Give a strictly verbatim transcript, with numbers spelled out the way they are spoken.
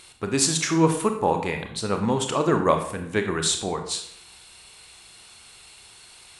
But this is true of football games and of most other rough and vigorous sports.